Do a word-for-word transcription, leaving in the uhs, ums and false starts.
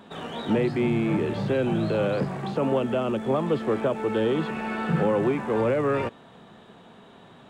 maybe send uh, someone down to Columbus for a couple of days or a week or whatever.